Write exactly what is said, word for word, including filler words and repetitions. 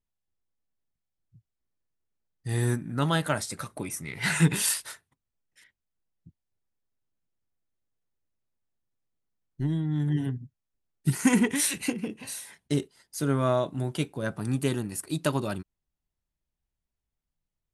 えー、名前からしてかっこいいですね。うーん。え、それはもう結構やっぱ似てるんですか？行ったことあります？